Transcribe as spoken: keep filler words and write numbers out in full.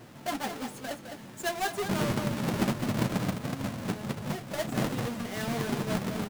So what's it called? That's an hour.